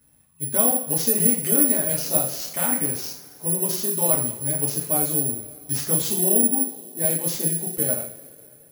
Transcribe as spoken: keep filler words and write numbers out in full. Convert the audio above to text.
Então, você reganha essas cargas quando você dorme, né? Você faz um descanso longo e aí você recupera.